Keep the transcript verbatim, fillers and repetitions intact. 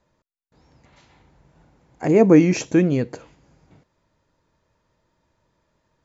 а я боюсь что нет